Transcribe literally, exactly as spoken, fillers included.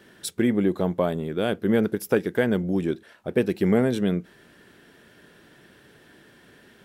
с прибылью компании, да, примерно представить, какая она будет. Опять-таки, менеджмент